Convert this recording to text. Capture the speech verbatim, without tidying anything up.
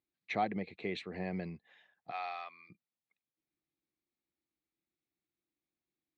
tried to make a case for him, and um